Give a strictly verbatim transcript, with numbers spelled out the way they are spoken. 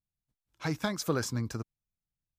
Hey, thanks for listening to the